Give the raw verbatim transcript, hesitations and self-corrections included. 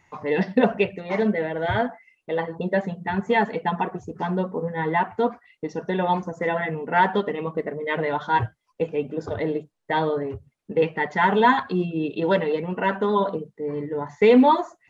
pero los que estuvieron de verdad en las distintas instancias están participando por una laptop. El sorteo lo vamos a hacer ahora en un rato, tenemos que terminar de bajar este, incluso el listado de, de esta charla, y, y bueno, y en un rato este, lo hacemos.